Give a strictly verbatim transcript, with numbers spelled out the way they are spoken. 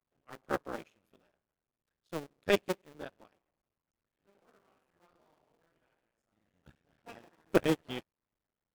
our preparation for that. So take it in that light. Thank you.